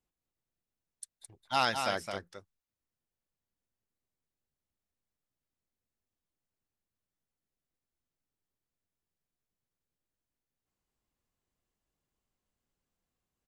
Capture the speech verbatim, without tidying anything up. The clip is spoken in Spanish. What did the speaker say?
Ah, Ah, exacto. exacto.